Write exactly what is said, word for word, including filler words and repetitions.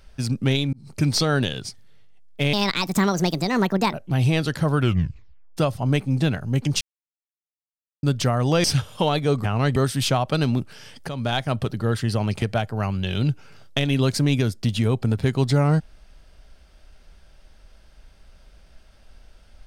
his main concern is. And, and at the time I was making dinner, I'm like, well, Dad, my hands are covered in stuff. I'm making dinner, making ch- in the jar late. So I go down, I grocery shopping, and we come back. I put the groceries on the kit back around noon. And he looks at me, he goes, did you open the pickle jar?